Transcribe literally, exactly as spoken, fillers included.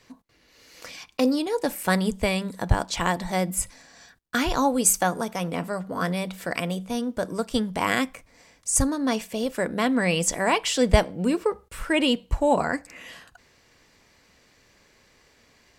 And you know the funny thing about childhoods? I always felt like I never wanted for anything, but looking back, some of my favorite memories are actually that we were pretty poor.